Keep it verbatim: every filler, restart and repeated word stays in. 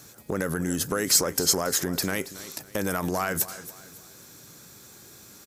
whenever news breaks, like this live stream tonight, and then I'm live